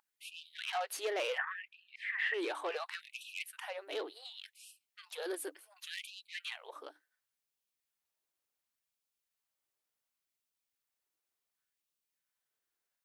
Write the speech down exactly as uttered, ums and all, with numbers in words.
没有积累，然后逝世以后留给我的叶子，它就没有意义。你觉得怎么？你觉得这一观点如何？